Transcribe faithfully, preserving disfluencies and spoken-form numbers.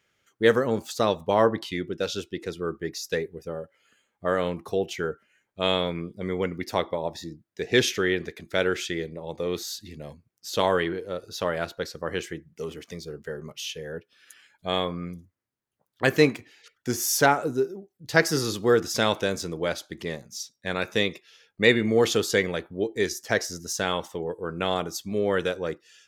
We have our own style of barbecue, but that's just because we're a big state with our, our own culture. Um, I mean, when we talk about obviously the history and the Confederacy and all those, you know, sorry, uh, sorry aspects of our history, those are things that are very much shared. Um, I think the South, the, Texas is where the South ends and the West begins. And I think maybe more so saying like, what, is Texas the South or, or not? It's more that like